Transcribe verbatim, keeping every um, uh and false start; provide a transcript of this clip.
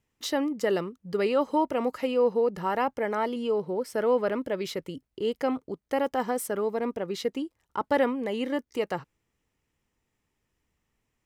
चं जलं द्वयोः प्रमुखयोः धाराप्रणालीयोः सरोवरं प्रविशति, एकम् उत्तरतः सरोवरं प्रविशति, अपरं नैऋत्यतः।